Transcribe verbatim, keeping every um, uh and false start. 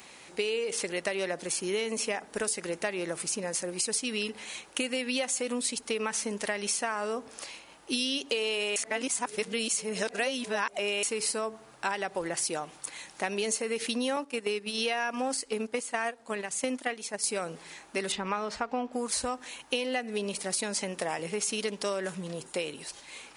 P, secretario de la Presidencia, prosecretario de la Oficina del Servicio Civil, que debía ser un sistema centralizado y eh, acceso a la población. También se definió que debíamos empezar con la centralización de los llamados a concurso en la administración central, es decir, en todos los ministerios.